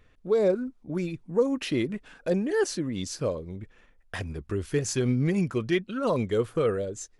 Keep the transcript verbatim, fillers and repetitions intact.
Well, we wrote it a nursery song, and the professor mingled it longer for us.